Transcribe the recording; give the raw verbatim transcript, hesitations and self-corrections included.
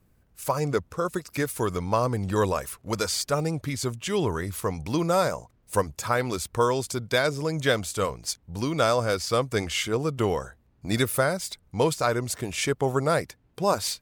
Find the perfect gift for the mom in your life with a stunning piece of jewelry from Blue Nile. From timeless pearls to dazzling gemstones, Blue Nile has something she'll adore. Need it fast? Most items can ship overnight. Plus,